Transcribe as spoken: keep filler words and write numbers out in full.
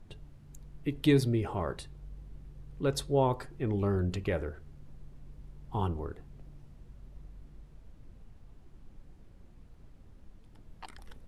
It gives me heart. Let's walk and learn together. Onward.